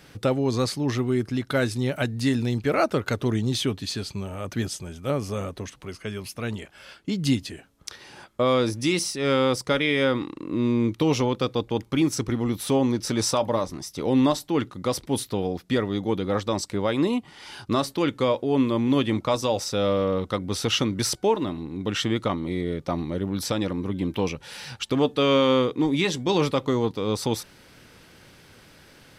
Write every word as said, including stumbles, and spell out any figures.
того, заслуживает ли казни отдельный император, который несет, естественно, ответственность, да, за то, что происходило в стране, и дети. Здесь э, скорее м, тоже вот этот вот принцип революционной целесообразности. Он настолько господствовал в первые годы гражданской войны, настолько он многим казался как бы совершенно бесспорным, большевикам и там, революционерам другим тоже, что вот, э, ну, есть, было же такое вот... Э,